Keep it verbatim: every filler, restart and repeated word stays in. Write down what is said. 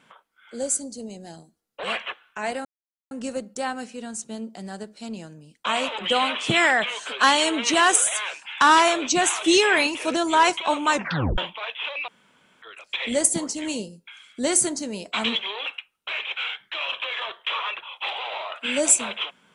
Listen to me, Mel. I don't give a damn if you don't spend another penny on me. I don't care. I am just, I am just fearing for the life of my... Listen to me. Listen to me. I'm... Listen.